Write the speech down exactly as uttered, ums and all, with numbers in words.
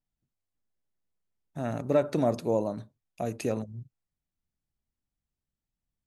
Ha, bıraktım artık o alanı. I T alanı.